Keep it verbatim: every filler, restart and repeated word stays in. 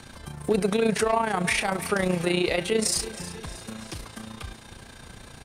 With the glue dry, I'm chamfering the edges.